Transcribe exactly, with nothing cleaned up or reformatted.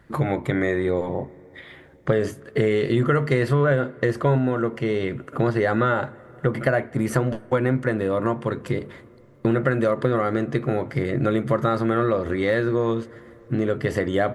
como que medio, pues eh, yo creo que eso eh, es como lo que, ¿cómo se llama? Lo que caracteriza a un buen emprendedor, ¿no? Porque un emprendedor pues normalmente como que no le importan más o menos los riesgos, ni lo que sería